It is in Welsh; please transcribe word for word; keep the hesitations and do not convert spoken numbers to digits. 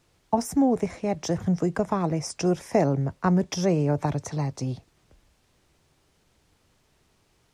Os modd i chi edrych yn fwy gofalus drwy'r ffilm am y dre oedd ar y teledu.